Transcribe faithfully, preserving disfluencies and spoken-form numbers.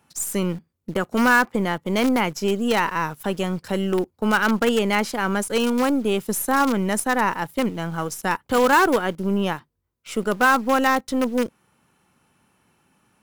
Sin da kuma fina-finan Najeriya a fagen kallo, kuma an bayyana shi a matsayin wanda ya fi samun nasara a fim ɗin Hausa. Tauraro a duniya, Shugaba Bola Tinubu